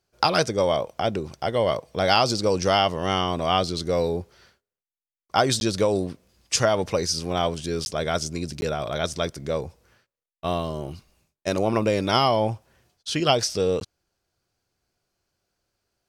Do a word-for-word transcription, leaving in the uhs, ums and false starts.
I like to go out. I do. I go out. Like, I'll just go drive around, or I'll just go. I used to just go travel places when I was just like, I just need to get out. Like, I just like to go. Um, and the woman I'm dating now, she likes to.